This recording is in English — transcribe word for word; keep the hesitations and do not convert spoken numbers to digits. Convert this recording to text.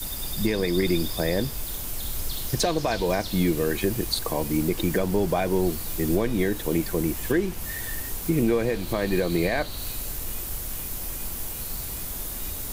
daily reading plan. It's on the Bible After You version. It's called the Nicky Gumbel Bible in One Year, twenty twenty-three. You can go ahead and find it on the app.